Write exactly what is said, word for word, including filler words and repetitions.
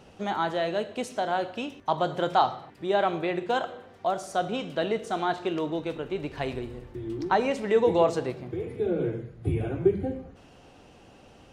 में आ जाएगा किस तरह की अभद्रता बी आर अम्बेडकर और सभी दलित समाज के लोगों के प्रति दिखाई गई है। आइए इस वीडियो को गौर से देखें। B are Ambedkar